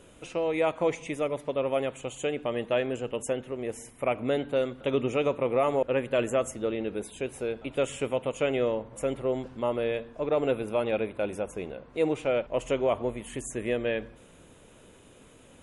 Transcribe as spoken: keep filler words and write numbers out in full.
O jakości zagospodarowania przestrzeni pamiętajmy, że to centrum jest fragmentem tego dużego programu rewitalizacji Doliny Bystrzycy i też w otoczeniu centrum mamy ogromne wyzwania rewitalizacyjne. Nie muszę o szczegółach mówić, wszyscy wiemy.